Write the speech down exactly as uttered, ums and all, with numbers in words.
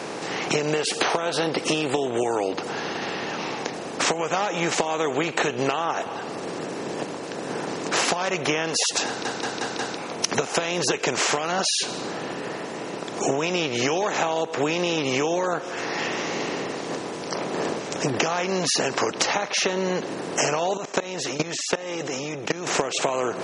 in this present evil world. For without you, Father, we could not fight against the things that confront us. We need your help. We need your guidance and protection and all the things that you say that you do for us, Father.